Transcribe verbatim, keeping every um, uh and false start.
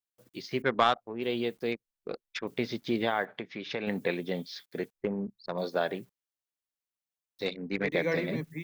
इसी पे बात हो ही रही है तो एक छोटी सी चीज है आर्टिफिशियल इंटेलिजेंस, कृत्रिम समझदारी, जो हिंदी में मेरी कहते गाड़ी हैं। में भी